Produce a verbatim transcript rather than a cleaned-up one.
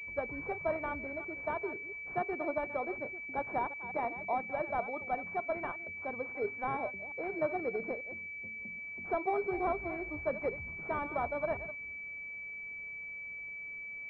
प्रतिशत परिणाम देने के साथ ही सत्र दो हजार चौबीस में कक्षा टेंथ और ट्वेल्थ का बोर्ड परीक्षा परिणाम सर्वश्रेष्ठ रहा है। एक नजर में देखें संपूर्ण सुविधाओं से सुसज्जित शांत वातावरण,